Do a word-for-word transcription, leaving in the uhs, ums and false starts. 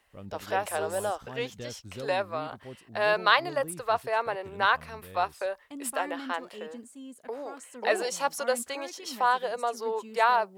Da fragt keiner mehr nach. Richtig clever. Äh, meine letzte Waffe, ja, meine Nahkampfwaffe, ist eine Hantel. Oh, also ich habe so das Ding, ich, ich fahre immer so, ja,